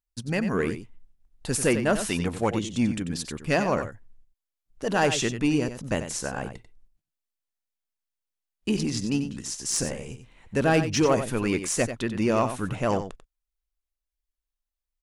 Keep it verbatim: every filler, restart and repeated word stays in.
memory, to say nothing of what is due to Mister Keller, that I should be at the bedside. It is needless to say that I joyfully accepted the offered help.